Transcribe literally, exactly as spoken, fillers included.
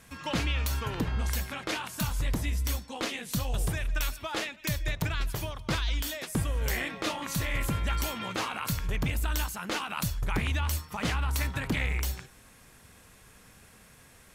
Un comienzo. No se fracasa si existe un comienzo. Ser transparente te transporta ileso. Entonces, ya acomodadas, empiezan las andadas. Caídas, falladas, ¿entre qué?